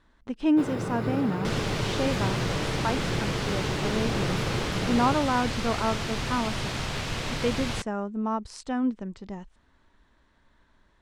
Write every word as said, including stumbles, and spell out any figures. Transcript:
The kings of Sabena, Sheba, spice country of the Arabians, were not allowed to go out of their palaces. If they did so, the mob stoned them to death.